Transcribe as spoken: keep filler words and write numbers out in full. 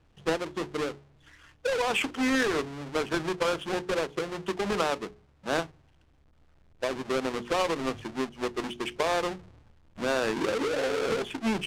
Estava surpreso. Eu acho que, às vezes, me parece uma operação muito combinada, né? Faz o drama no sábado, no seguinte os motoristas param, né? E aí é, é o seguinte,